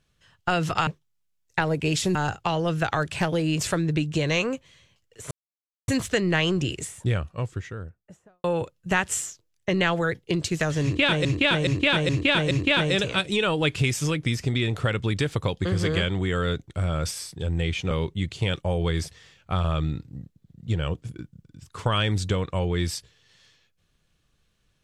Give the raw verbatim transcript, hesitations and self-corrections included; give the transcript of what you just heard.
of uh, allegations, uh, all of the R. Kelly's from the beginning since the nineties. Yeah. Oh, for sure. So that's, and now we're in two thousand. Yeah. Nine, yeah. Nine, yeah. Nine, yeah. Nine, yeah. And, uh, you know, like cases like these can be incredibly difficult because, mm-hmm. again, we are a, uh, a nation. Oh, you can't always, um, you know, crimes don't always